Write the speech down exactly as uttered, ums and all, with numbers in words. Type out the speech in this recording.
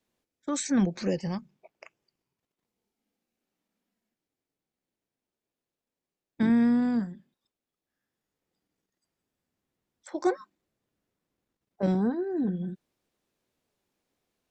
소스는 뭐 뿌려야 되나? 음, 소금? 오,